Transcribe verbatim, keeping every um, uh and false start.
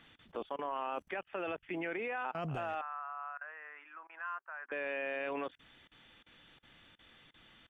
Sono a Piazza della Signoria, ah uh, è illuminata ed è uno